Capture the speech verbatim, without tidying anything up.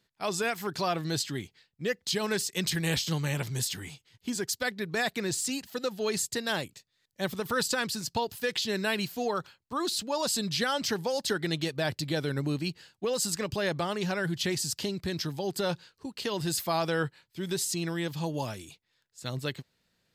How's that for Cloud of Mystery? Nick Jonas, International Man of Mystery. He's expected back in his seat for The Voice tonight. And for the first time since Pulp Fiction in ninety-four, Bruce Willis and John Travolta are going to get back together in a movie. Willis is going to play a bounty hunter who chases Kingpin Travolta, who killed his father, through the scenery of Hawaii. Sounds like